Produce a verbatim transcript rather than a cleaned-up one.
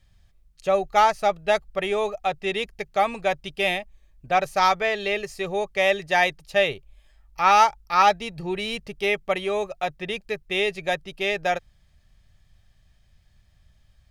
चौका शब्दक प्रयोग अतिरिक्त कम गतिकेँ दर्शाबय लेल सेहो कयल जाइत छै आ आदिधुरीथ के प्रयोग अतिरिक्त तेज गतिके दर्शाबय लेल कयल जाइत छै।